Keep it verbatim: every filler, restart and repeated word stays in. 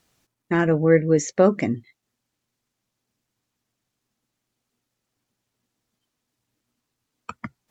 Not a word was spoken.